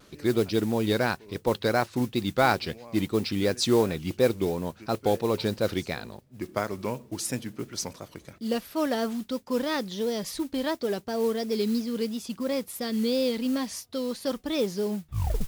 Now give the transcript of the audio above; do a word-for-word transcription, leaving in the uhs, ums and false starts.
e credo germoglierà e porterà frutti di pace, di riconciliazione, di perdono al popolo centrafricano. La folla ha avuto coraggio e ha superato la paura delle misure di sicurezza, ne è rimasto sorpreso.